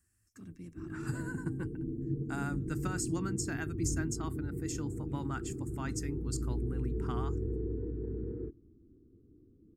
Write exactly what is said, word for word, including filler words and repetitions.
It's got to be about um, the first woman to ever be sent off in an official football match for fighting was called Lily Parr.